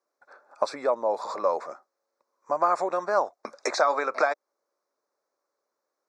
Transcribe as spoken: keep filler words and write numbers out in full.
Als we Jan mogen geloven. Maar waarvoor dan wel? Ik zou willen pleiten...